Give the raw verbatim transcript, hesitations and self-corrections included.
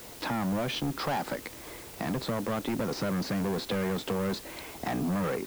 Tom Rush and Traffic. And it's all brought to you by the seven Saint Louis stereo stores and Murray.